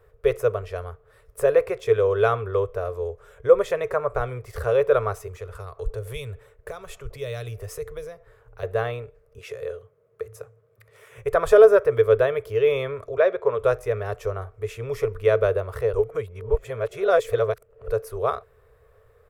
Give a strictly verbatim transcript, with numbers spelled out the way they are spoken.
פצע בנשמה. צלקת שלעולם לא תעבור. לא משנה כמה פעמים תתחרט על המעשים שלך, או תבין כמה שטותי היה להתעסק בזה, עדיין יישאר פצע. את המשל הזה אתם בוודאי מכירים, אולי בקונוטציה מעט שונה, בשימוש של פגיעה באדם אחר. אותה צורה.